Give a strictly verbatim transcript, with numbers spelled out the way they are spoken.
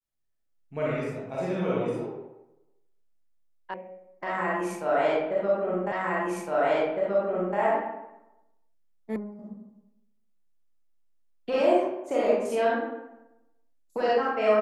Bueno, listo. Así es el juego, listo. Ajá, listo. A ver, te puedo preguntar. Ajá, listo. A ver, te puedo preguntar. mm, ¿Qué selección fue campeón